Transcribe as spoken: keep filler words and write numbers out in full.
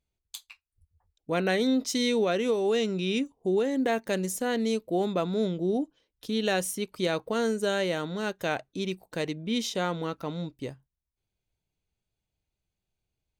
Wananchi walio wengi huenda kanisani kuomba Mungu kila siku ya kwanza ya mwaka ili kukaribisha mwaka mpya.